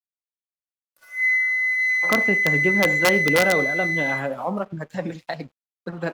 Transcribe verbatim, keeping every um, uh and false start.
فكّرت أنت هتجيبها إزاي بالورقة والقلم ه عمرك ما هتعمل حاجة، تفضل